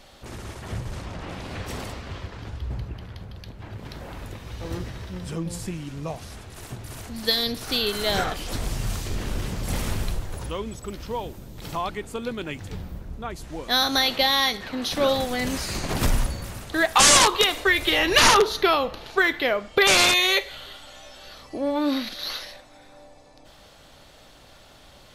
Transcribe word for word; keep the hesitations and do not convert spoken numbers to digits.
Zone C lost. Zone C lost. Zones controlled. Targets eliminated. Nice work. Oh my god, control wins. Oh, get freaking no scope! Freaking B!